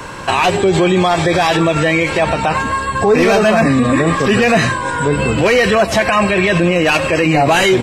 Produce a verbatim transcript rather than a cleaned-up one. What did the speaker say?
आज कोई गोली मार देगा, आज मर जाएंगे क्या पता, कोई बात नहीं है, ठीक है ना। वही है जो अच्छा काम कर गया दुनिया याद करेगी भाई।